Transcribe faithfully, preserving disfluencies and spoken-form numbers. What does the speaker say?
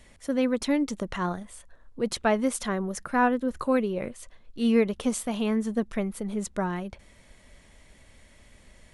So they returned to the palace, which by this time was crowded with courtiers, eager to kiss the hands of the prince and his bride.